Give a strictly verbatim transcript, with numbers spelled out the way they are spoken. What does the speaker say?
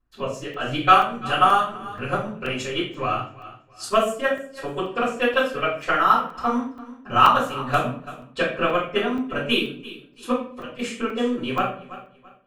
स्वस्य अधिकान् जनान् गृहं प्रेषयित्वा स्वस्य स्वपुत्रस्य च सुरक्षणार्थं रामसिंहं चक्रवर्तिनं प्रति स्वप्रतिश्रुतिं निवर्तितवान्।